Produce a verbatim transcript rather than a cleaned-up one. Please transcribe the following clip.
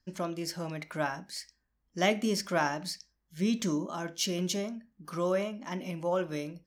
from these hermit crabs. Like these crabs, we too are changing, growing, and evolving